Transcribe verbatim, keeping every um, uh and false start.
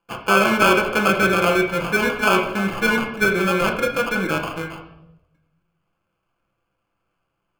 Poden veure's com la generalització de quals funcions des d'una altra pretendència.